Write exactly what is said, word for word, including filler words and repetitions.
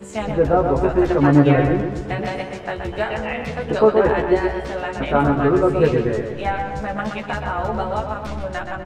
Sudah posisi komunikasi dan kita juga kita juga udah ada istilahnya yang memang kita tahu bahwa menggunakan